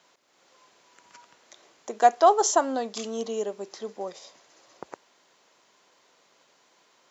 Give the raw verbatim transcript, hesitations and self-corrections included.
ты готова со мной генерировать любовь